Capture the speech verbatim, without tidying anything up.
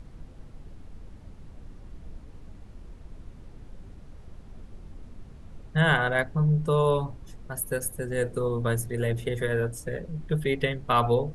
হ্যাঁ, আর এখন তো আস্তে আস্তে যেহেতু ভার্সিটি লাইফ শেষ হয়ে যাচ্ছে, একটু ফ্রি টাইম পাবো।